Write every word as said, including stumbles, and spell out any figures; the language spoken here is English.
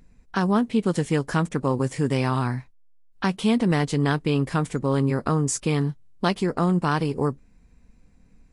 I want people to feel comfortable with who they are. I can't imagine not being comfortable in your own skin, like your own body or